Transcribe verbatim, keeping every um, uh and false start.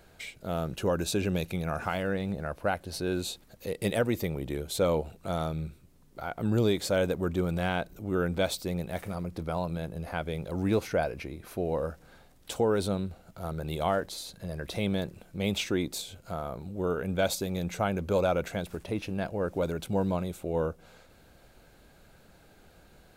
um, to our decision making in our hiring, in our practices, in everything we do. So um, I'm really excited that we're doing that. We're investing in economic development and having a real strategy for tourism um, and the arts and entertainment, Main Streets. Um, we're investing in trying to build out a transportation network, whether it's more money for